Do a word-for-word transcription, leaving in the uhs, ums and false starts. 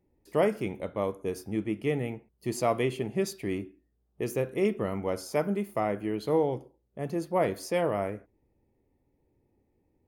Striking about this new beginning to salvation history is that Abram was seventy-five years old and his wife Sarai.